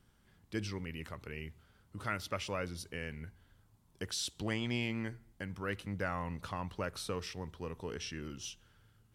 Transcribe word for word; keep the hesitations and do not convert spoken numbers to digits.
digital media company who kind of specializes in explaining and breaking down complex social and political issues